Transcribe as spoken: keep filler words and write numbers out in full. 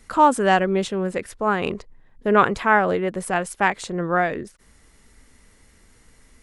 cause of that omission was explained, though not entirely to the satisfaction of Rose.